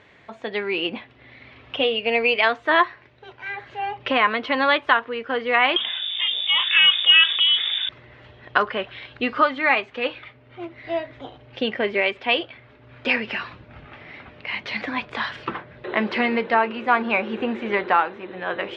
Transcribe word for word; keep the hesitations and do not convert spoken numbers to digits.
Elsa to read. Okay, you're gonna read Elsa? Okay, I'm gonna turn the lights off. Will you close your eyes? Okay, you close your eyes, okay? Can you close your eyes tight? There we go. Gotta turn the lights off. I'm turning the doggies on here. He thinks these are dogs even though they're